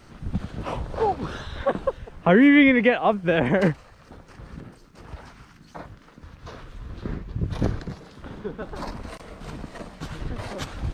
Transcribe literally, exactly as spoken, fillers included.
How are you even gonna get up there?